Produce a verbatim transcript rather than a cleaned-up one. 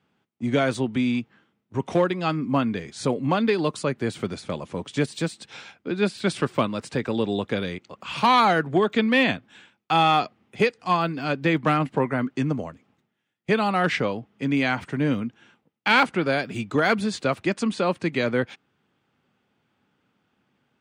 You guys will be recording on Monday. So Monday looks like this for this fella, folks. Just, just, just, just for fun, let's take a little look at a hard-working man. Uh, hit on uh, Dave Brown's program in the morning. Hit on our show in the afternoon. After that, he grabs his stuff, gets himself together.